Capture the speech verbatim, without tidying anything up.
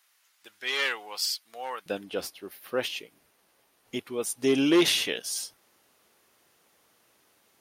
The beer was more than just refreshing. It was delicious.